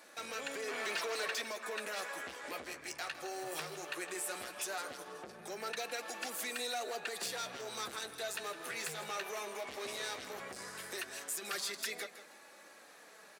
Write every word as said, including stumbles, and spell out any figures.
Zimachitika